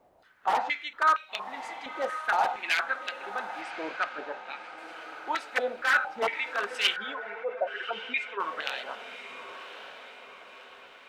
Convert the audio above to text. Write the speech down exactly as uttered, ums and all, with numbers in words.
आशिकी का पब्लिसिटी के साथ मिलाकर तकरीबन बीस करोड़ का बजट था। उस फिल्म का थिएट्रिकल से ही उनको तकरीबन तीस करोड़ रुपए आएगा।